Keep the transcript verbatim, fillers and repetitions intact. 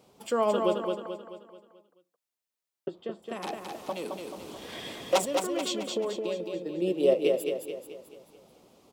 After all, it was, it was, it was, it was, it was just that. New. As information poured into the media, yes, yes, yes, yes, yes.